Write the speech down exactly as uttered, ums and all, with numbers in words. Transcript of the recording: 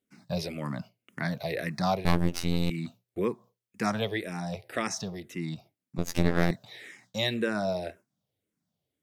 as a Mormon, right? I, I dotted every T, whoop, dotted every I, crossed every T. Let's get it right. And uh,